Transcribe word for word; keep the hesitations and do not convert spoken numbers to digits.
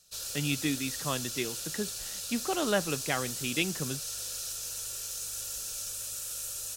and you do these kind of deals, because you've got a level of guaranteed income.